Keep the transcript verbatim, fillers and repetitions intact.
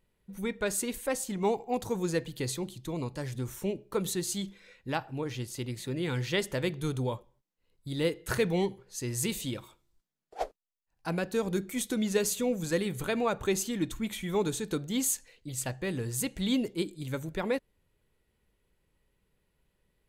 Vous pouvez passer facilement entre vos applications qui tournent en tâche de fond comme ceci. Là, moi j'ai sélectionné un geste avec deux doigts. Il est très bon, c'est Zephyr. Amateur de customisation, vous allez vraiment apprécier le tweak suivant de ce top dix. Il s'appelle Zeppelin et il va vous permettre